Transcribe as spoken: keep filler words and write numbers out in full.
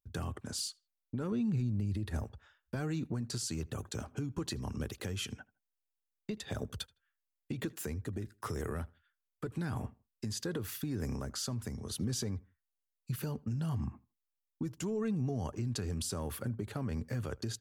darkness. Knowing he needed help, Barry went to see a doctor who put him on medication. It helped. He could think a bit clearer, but now, instead of feeling like something was missing, he felt numb, withdrawing more into himself and becoming ever distant.